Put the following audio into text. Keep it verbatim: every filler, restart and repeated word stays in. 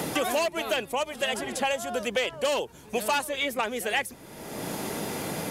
For Britain, for Britain actually challenge you to debate. Go. Mufasa Islam is an ex.